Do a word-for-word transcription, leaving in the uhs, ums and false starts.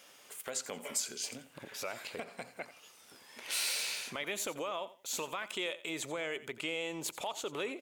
press conferences. You know? Exactly. Magnificent. Well, Slovakia is where it begins, possibly